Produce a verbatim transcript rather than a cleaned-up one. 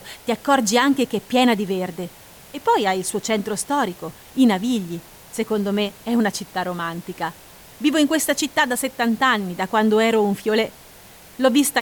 Ti accorgi anche che è piena di verde. E poi ha il suo centro storico, i Navigli. Secondo me è una città romantica. Vivo in questa città da settanta anni, da quando ero un fiolè. L'ho vista